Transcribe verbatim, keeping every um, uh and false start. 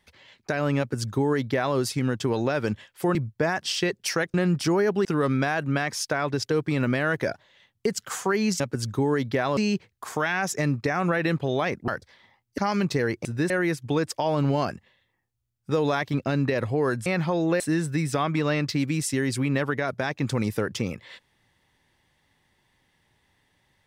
dialing up its gory gallows humor to eleven for a batshit trek enjoyably through a Mad Max-style dystopian America. It's crazy up its gory gallows, crass, and downright impolite art. Commentary is this various blitz all in one. Though lacking undead hordes, and hilarious is the Zombieland T V series we never got back in twenty thirteen.